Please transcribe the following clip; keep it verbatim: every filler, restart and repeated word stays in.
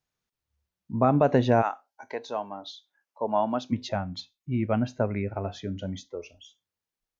Van batejar aquests homes com a homes mitjans i hi van establir relacions amistoses.